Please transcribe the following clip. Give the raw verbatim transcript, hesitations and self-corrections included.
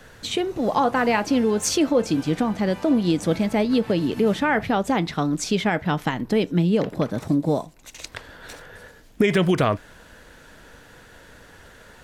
宣布澳大利亚进入气候紧急状态的动议，昨天在议会以六十二票赞成、七十二票反对，没有获得通过。内政部长